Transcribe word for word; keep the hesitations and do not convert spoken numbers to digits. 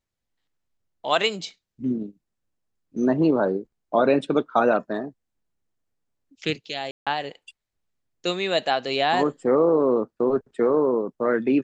Orange? नहीं भाई, orange को तो खा जाते हैं। फिर क्या यार, तुम ही बता दो यार। सोचो सोचो, थोड़ा डीप